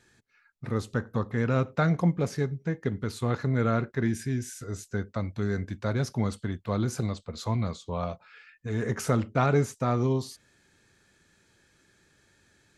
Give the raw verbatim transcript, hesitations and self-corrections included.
respecto a que era tan complaciente que empezó a generar crisis este, tanto identitarias como espirituales en las personas o a eh, exaltar estados